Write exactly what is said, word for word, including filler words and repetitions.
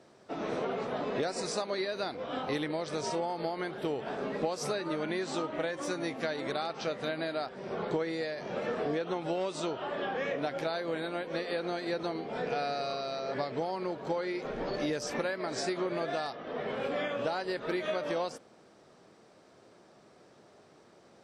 Ja sam samo jedan, ili možda su u ovom momentu poslednji u nizu predsednika, igrača, trenera koji je u jednom vozu na kraju, u jednom, jednom a, vagonu koji je spreman sigurno da dalje prihvati ostalo.